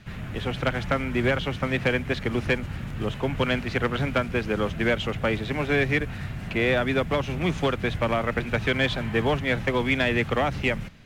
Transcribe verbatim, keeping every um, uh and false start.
esos trajes tan diversos, tan diferentes que lucen los componentes y representantes de los diversos países. Hemos de decir que ha habido aplausos muy fuertes para las representaciones de Bosnia y Herzegovina y de Croacia